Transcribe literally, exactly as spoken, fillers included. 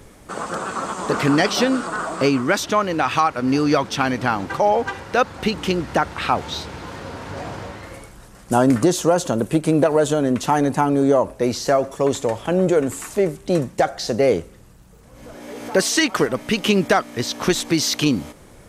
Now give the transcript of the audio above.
The Connection, a restaurant in the heart of New York Chinatown called the Peking Duck House. Now in this restaurant, the Peking Duck restaurant in Chinatown, New York, they sell close to one hundred fifty ducks a day. The secret of Peking duck is crispy skin.